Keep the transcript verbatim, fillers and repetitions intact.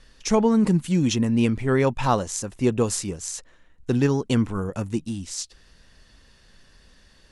Trouble and confusion in the imperial palace of Theodosius, the little emperor of the East.